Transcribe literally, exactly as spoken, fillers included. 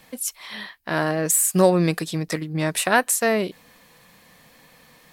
с новыми какими-то людьми общаться.